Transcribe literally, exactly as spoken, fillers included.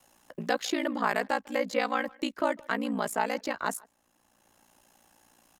दक्षिण भारतांतलें जेवण तिखट आनी मसाल्याचें आसता.